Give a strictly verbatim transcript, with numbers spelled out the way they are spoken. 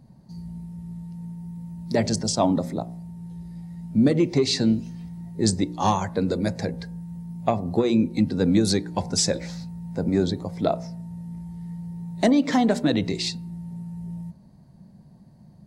That is the sound of love. Meditation is the art and the method of going into the music of the self, the music of love. Any kind of meditation.